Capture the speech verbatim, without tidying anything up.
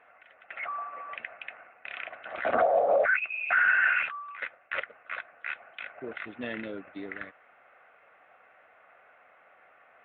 Of course, there's no nobody around.